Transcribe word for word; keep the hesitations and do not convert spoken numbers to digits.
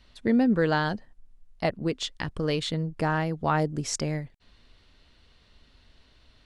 Remember, lad, at which appellation Guy widely stared.